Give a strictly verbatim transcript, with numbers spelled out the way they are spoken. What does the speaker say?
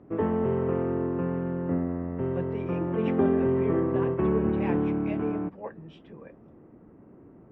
But the Englishman appeared not to attach any importance to it.